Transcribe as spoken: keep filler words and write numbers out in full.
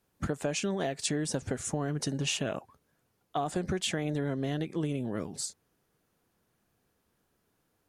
Professional actors have performed in the show, often portraying the romantic leading roles.